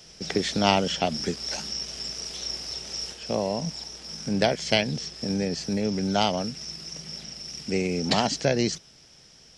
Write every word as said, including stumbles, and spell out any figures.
Krishna Rasabhrita. So, in that sense, in this new Vrindavan, the master is